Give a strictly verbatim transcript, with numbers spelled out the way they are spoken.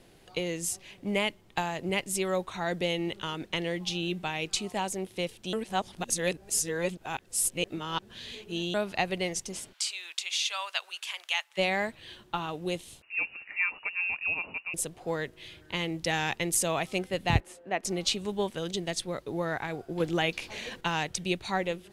is net uh, net zero carbon um, energy by two thousand fifty. Of evidence to to to show that we can get there uh, with support, and uh, and so I think that that's that's an achievable vision. That's where where I would like uh, to be a part of